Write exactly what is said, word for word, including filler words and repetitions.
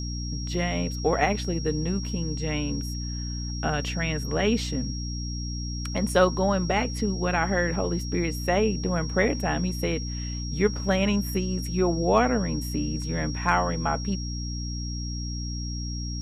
James, or actually the New King James uh, translation. And so going back to what I heard Holy Spirit say during prayer time, he said, you're planting seeds, you're watering seeds, you're empowering my people.